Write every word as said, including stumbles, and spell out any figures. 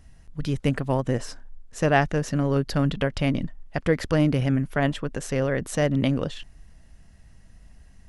"What do you think of all this?" said Athos in a low tone to D'Artagnan, after explaining to him in French what the sailor had said in English.